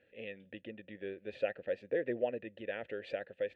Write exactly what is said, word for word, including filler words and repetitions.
and begin to do the, the sacrifices there. They wanted to get after sacrifice